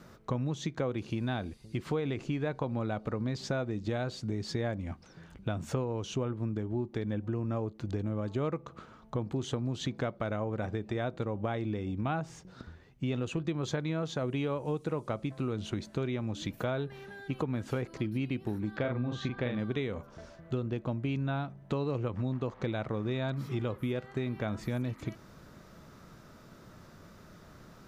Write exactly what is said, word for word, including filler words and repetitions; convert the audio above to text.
con música original y fue elegida como la promesa de jazz de ese año. Lanzó su álbum debut en el Blue Note de Nueva York, compuso música para obras de teatro, baile y más, y en los últimos años abrió otro capítulo en su historia musical y comenzó a escribir y publicar música en hebreo, donde combina todos los mundos que la rodean y los vierte en canciones que